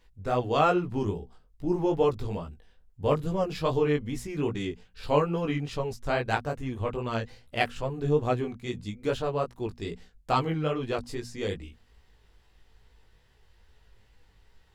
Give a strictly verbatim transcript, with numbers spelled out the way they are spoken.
the wall bureau, পূর্ব বর্ধমান, বর্ধমান শহরে BC রোডে স্বর্ণ ঋণ সংস্থায় ডাকাতির ঘটনায় এক সন্দেহভাজনকে জিজ্ঞাসাবাদ করতে তামিলনাড়ু যাচ্ছে সিআইডি